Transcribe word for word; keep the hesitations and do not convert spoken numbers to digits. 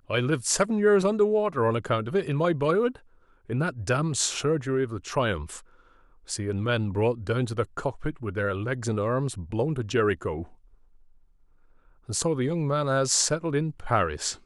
I lived seven years underwater on account of it in my boyhood, in that damn surgery of the Triumph, seeing men brought down to the cockpit with their legs and arms blown to Jericho. And so the young man has settled in Paris,